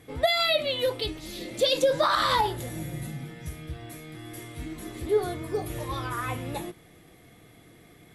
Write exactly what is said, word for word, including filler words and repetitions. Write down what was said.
Maybe you can change your mind. Dude, go on.